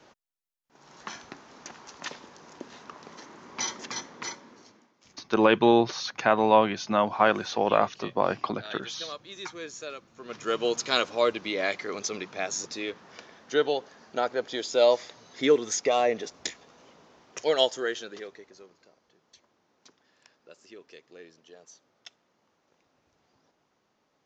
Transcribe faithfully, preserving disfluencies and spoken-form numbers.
The labels catalog is now highly sought after by collectors. Uh, easiest way to set up from a dribble. It's kind of hard to be accurate when somebody passes it to you. Dribble, knock it up to yourself, heel to the sky, and just, or an alteration of the heel kick is over the top too. That's the heel kick, ladies and gents.